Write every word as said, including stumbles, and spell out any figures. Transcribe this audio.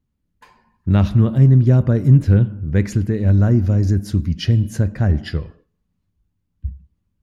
Nach nur einem Jahr bei Inter wechselte er leihweise zu Vicenza Calcio.